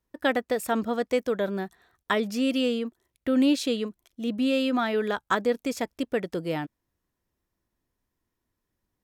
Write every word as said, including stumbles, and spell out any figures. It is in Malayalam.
കള്ളക്കടത്ത് സംഭവത്തെ തുടർന്ന് അൾജീരിയയും ടുണീഷ്യയും ലിബിയയുമായുള്ള അതിർത്തി ശക്തിപ്പെടുത്തുകയാണ്.